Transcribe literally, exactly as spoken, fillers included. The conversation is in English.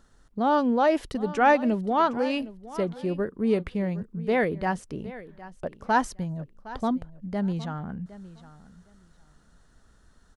"Long life to the Dragon of Wantley," said Hubert, reappearing very dusty, but clasping a plump demijohn.